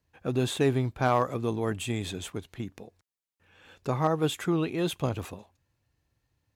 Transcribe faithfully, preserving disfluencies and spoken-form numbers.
of the saving power of the Lord Jesus with people. The harvest truly is plentiful,